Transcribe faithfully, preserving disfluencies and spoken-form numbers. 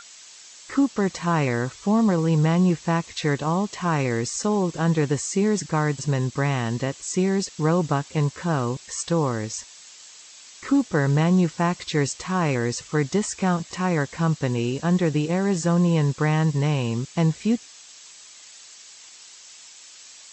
Cooper Tire formerly manufactured all tires sold under the Sears Guardsman brand at Sears, Roebuck and Co. stores. Cooper manufactures tires for Discount Tire Company under the Arizonian brand name, and Fut